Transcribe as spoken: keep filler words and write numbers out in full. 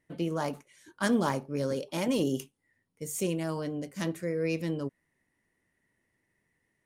be like, unlike really any casino in the country or even the